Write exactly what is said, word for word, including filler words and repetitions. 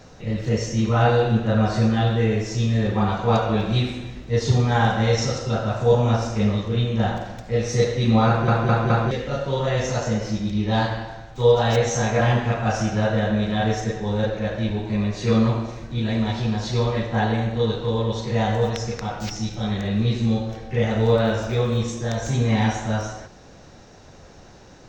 el Festival Internacional de Cine de Guanajuato, el G I F, es una de esas plataformas que nos brinda el séptimo arte, toda esa sensibilidad, toda esa gran capacidad de admirar este poder creativo que menciono y la imaginación, el talento de todos los creadores que participan en el mismo, creadoras, guionistas, cineastas.